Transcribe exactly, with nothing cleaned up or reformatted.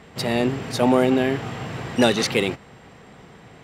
ten, somewhere in there. No, just kidding.